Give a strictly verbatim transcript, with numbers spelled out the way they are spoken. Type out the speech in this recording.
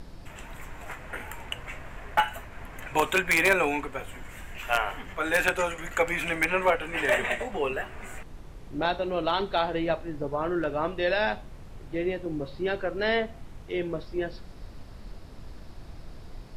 बोतल पी रहे हैं लोगों के पैसे। हाँ। पल्ले से तो कभी इसने मिनरल वाटर नहीं ले। तू बोल रहा है मैं तेन ऐलान कर रही अपनी जबान लगाम दे रहा है जेड़ियां तू मस्तियां करना है ये मस्तियां